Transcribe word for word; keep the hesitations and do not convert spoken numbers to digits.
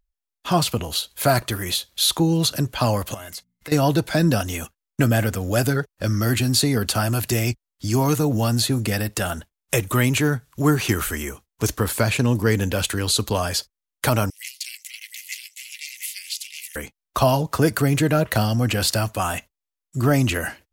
Hospitals, factories, schools, and power plants, they all depend on you. No matter the weather, emergency, or time of day, you're the ones who get it done. At Grainger, we're here for you with professional-grade industrial supplies. Count on Call, click Grainger dot com, or just stop by. Grainger,